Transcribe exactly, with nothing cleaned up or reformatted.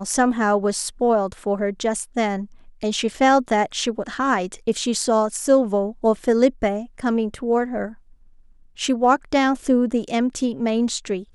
somehow was spoiled for her just then, and she felt that she would hide if she saw Silvio or Felipe coming toward her. She walked down through the empty main street,